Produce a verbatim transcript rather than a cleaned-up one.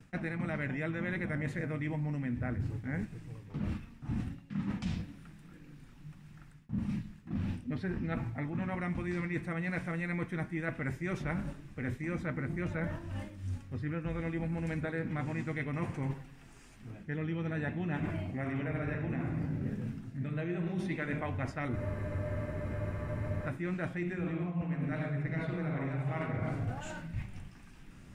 Tenemos la Verdial de Vélez, que también es de olivos monumentales, ¿eh? No sé, no, algunos no habrán podido venir esta mañana. Esta mañana hemos hecho una actividad preciosa, preciosa, preciosa. Posible uno de los olivos monumentales más bonitos que conozco, que es el olivo de la Yacuna, la ribera de la Yacuna, donde ha habido música de Pau Casal. Estación de aceite de olivos monumentales, en este caso de la variedad Fargas.